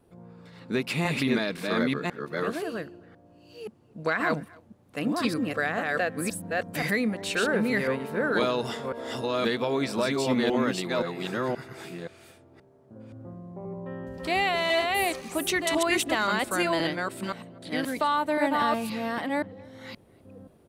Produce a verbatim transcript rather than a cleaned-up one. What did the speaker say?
They can't be mad forever. Wow. Thank you, Brad. That's, that's very mature of you. Well, hello. They've always liked you more anyway, you know? Yeah. Okay, put your toys down for a minute. Your father and I...